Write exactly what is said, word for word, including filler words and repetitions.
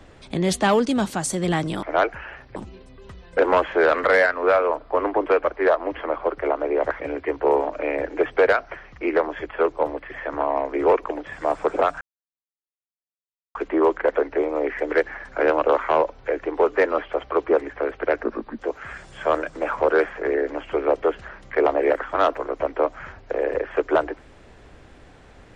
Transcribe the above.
en esta última fase del año. Hemos eh, reanudado con un punto de partida mucho mejor que la media en el tiempo eh, de espera, y lo hemos hecho con muchísimo vigor, con muchísima fuerza. Objetivo que a treinta y uno de diciembre hayamos rebajado el tiempo de nuestras propias listas de espera, que repito, son mejores eh, nuestros datos que la media regional. Por lo tanto, eh, ese plan de